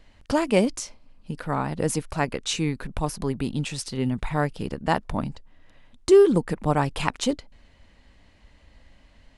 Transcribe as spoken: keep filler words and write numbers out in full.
"Claggett," he cried, as if Claggett Chew could possibly be interested in a parakeet at that point, "do look at what I captured."